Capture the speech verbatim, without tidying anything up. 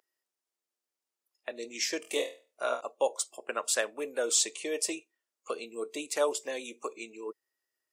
And then you should get uh, a box popping up saying Windows Security. Put in your details. Now you put in your